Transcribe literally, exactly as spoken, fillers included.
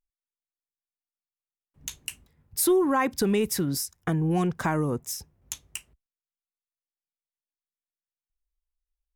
Two ripe tomatoes and one carrot.